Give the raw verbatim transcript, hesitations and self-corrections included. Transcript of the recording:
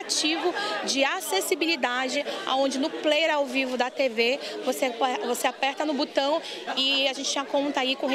ativo de acessibilidade, onde no player ao vivo da T V você, você aperta no botão e a gente já conta aí com